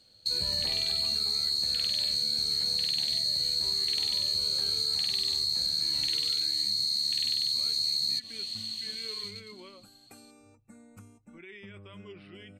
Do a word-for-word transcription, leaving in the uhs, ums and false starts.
Без перерыва, при этом жить